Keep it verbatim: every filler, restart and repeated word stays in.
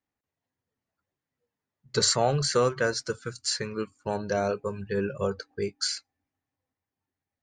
The song served as the fifth single from the album Lil Earthquakes.